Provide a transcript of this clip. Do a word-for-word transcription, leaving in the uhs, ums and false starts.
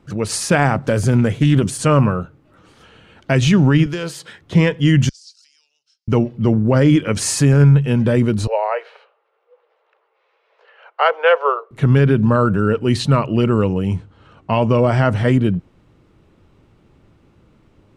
was sapped as in the heat of summer. As you read this, can't you just feel the, the weight of sin in David's life? I've never committed murder, at least not literally, although I have hated